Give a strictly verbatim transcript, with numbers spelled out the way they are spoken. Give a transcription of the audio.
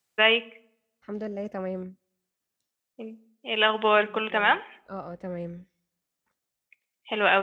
ازيك؟ الحمد لله تمام. ايه الاخبار؟ كله تمام؟ اه اه تمام. حلو قوي.